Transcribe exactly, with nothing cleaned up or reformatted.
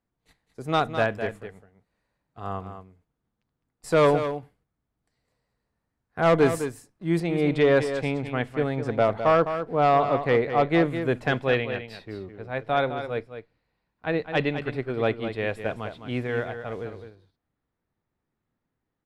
So it's not, it's not that, that different. different. Um, so, so, how does, how does using A J S change, change my feelings, feelings about HARP? HARP? Well, well okay, okay, I'll give, I'll give the templating, templating a two, because I thought it was like, like I, did, I didn't I particularly like E J S that much either. I thought it was